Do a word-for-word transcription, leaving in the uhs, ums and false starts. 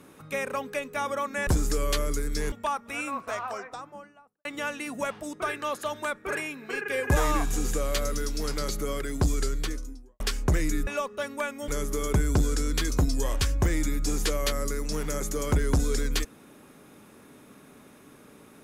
Que ronquen cabrones. Un patín, te cortamos la señal, hijo de puta, y no somos sprint. Mickey Wow. Lo tengo en un. Made it just the island when I started with a nickel.